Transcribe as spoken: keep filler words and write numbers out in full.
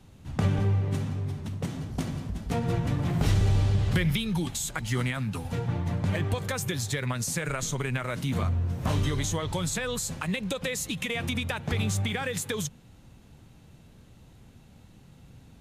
Benvinguts a Guioneando, el podcast dels germans Serra sobre narrativa, audiovisual consells, anècdotes i creativitat per inspirar els teus